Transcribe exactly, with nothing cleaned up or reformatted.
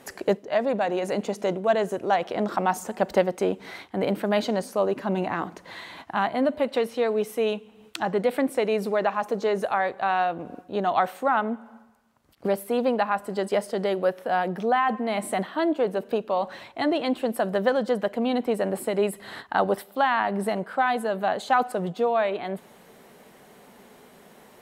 It, everybody is interested, what is it like in Hamas captivity? And the information is slowly coming out. Uh, in the pictures here, we see uh, the different cities where the hostages are, um, you know, are from. Receiving the hostages yesterday with uh, gladness, and hundreds of people in the entrance of the villages, the communities, and the cities uh, with flags and cries of uh, shouts of joy and